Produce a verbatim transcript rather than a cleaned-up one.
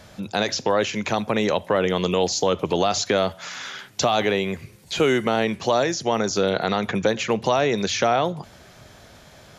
an exploration company operating on the North Slope of Alaska, targeting two main plays. One is a, an unconventional play in the shale.